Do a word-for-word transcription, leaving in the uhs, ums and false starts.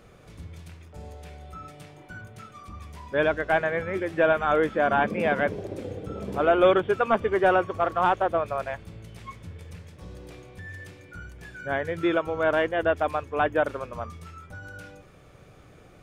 Belok ke kanan ini ke Jalan Awi Syarani ya kan. Kalau lurus itu masih ke Jalan Soekarno-Hatta teman-teman ya. Nah ini di lampu merah ini ada taman pelajar teman-teman.